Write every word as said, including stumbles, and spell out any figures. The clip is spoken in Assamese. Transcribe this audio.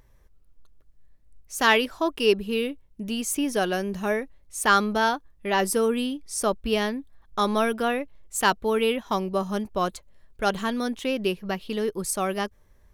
চাৰি শ কেভিৰ ডিচি জলন্ধৰ, ছাম্বা, ৰাজৌৰি, ছপিয়ান, অমৰগড়, ছাপোড়েৰ সংবহন পথ প্ৰধানমন্ত্ৰীয়ে দেশবাসীলৈ উচৰ্গা